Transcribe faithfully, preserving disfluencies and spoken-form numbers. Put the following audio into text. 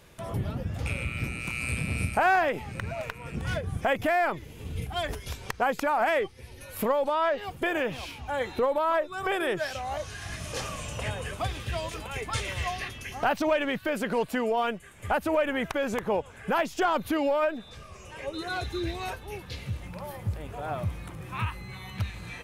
Hey! Hey, Cam! Hey! Nice job. Hey, throw by, finish. Hey, throw by, finish. That's a way to be physical, two one. That's a way to be physical. Nice job, two one. Oh, yeah, two one. Thanks, wow.